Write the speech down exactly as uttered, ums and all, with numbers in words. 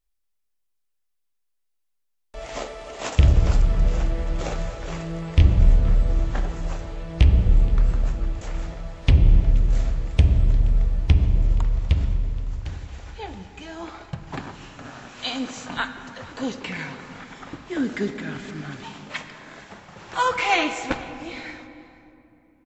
Good girl. You're a good girl for mommy. Okay, sweetie.